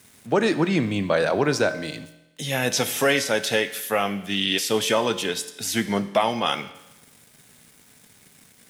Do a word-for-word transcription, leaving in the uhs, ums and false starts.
What do, what do you mean by that? What does that mean? Yeah, it's a phrase I take from the sociologist Zygmunt Bauman.